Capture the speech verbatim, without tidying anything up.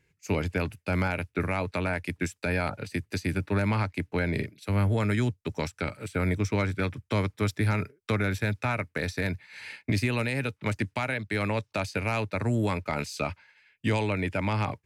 suositeltu tai määrätty rautalääkitystä ja sitten siitä tulee mahakipuja, niin se on vähän huono juttu, koska se on niin kuin suositeltu toivottavasti ihan todelliseen tarpeeseen. Niin silloin ehdottomasti parempi on ottaa se rauta ruuan kanssa, jolloin niitä maha,